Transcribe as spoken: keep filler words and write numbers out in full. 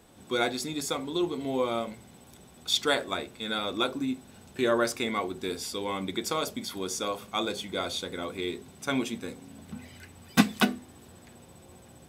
but I just needed something a little bit more um, Strat-like, and uh, luckily P R S came out with this. So um, the guitar speaks for itself. I'll let you guys check it out here. Tell me what you think.